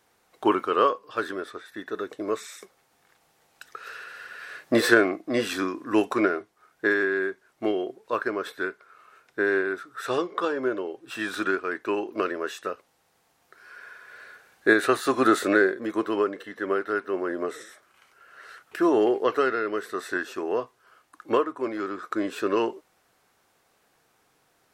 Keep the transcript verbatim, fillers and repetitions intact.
これから始めさせていただきます。にせんにじゅうろくねん、えー、もう明けまして、えー、さんかいめのシーズ礼拝となりました。えー、早速ですね、御言葉に聞いてまいりたいと思います。今日与えられました聖書はマルコによる福音書の